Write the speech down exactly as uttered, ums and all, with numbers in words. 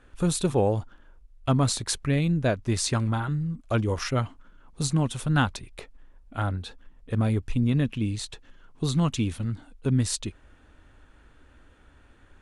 First of all, I must explain that this young man, Alyosha, was not a fanatic, and, in my opinion at least, was not even a mystic.